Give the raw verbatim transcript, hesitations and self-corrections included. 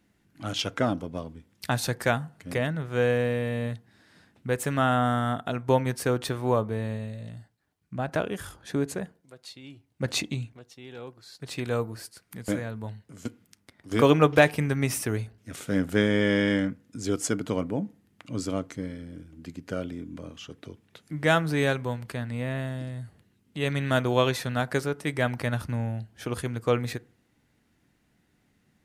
ההשקה בברבי. ההשקה, כן, כן ובעצם האלבום יוצא עוד שבוע, ב... מה התאריך שהוא יוצא? בתשיעי. בתשיעי. בתשיעי לאוגוסט. בתשיעי לאוגוסט יוצא האלבום. ו... ו... קוראים לו Back in the Mystery. יפה, וזה יוצא בתור אלבום? או זה רק דיגיטלי ברשתות? גם זה יהיה אלבום, כן, יהיה... יהיה מין מהדורה ראשונה כזאת, גם כי אנחנו שולחים לכל מי ש...